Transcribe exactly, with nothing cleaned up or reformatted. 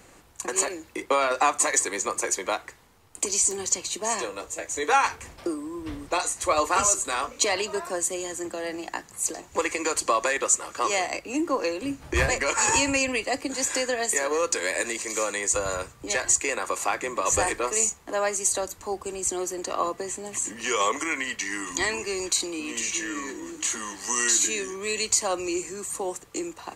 I te well, I've texted him. He's not texted me back. Did he still not text you back? Still not text me back. Ooh. That's twelve hours He's now. Jelly because he hasn't got any acts left. Well, he can go to Barbados now, can't yeah, he? Yeah, you can go early. Yeah, but go. You mean Rita can just do the rest yeah, of it? Yeah, we'll do it. And he can go on his uh, yeah. jet ski and have a fag in Barbados. Exactly. Otherwise, he starts poking his nose into our business. Yeah, I'm going to need you. I'm going to need, need you, you to really... to really tell me who Fourth Impact